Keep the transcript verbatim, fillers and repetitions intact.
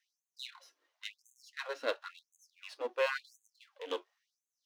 Se resalta el mismo pedazo, el